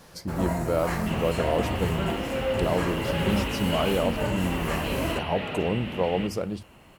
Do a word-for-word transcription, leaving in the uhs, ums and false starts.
gegeben werden, die Leute rausspringen, glaube ich nicht. Zumal ja auch die, der Hauptgrund, warum es eigentlich